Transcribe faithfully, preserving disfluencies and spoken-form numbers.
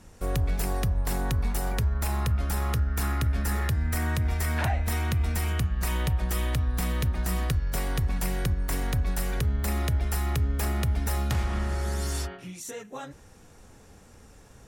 He said one,